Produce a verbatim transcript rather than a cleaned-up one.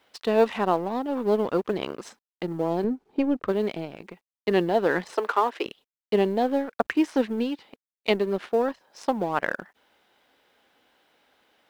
stove had a lot of little openings. In one, he would put an egg. In another, some coffee. In another, a piece of meat. And in the fourth, some water.